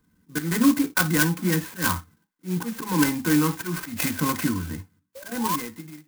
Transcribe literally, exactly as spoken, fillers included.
Benvenuti a Bianchi S A. In questo momento i nostri uffici sono chiusi. Saremo lieti di